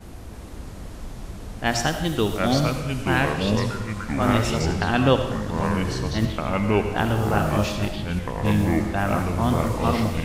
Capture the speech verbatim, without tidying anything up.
در سطح دوم فرد با احساس تعلق تعلق تعلق بر آشنایی در مکان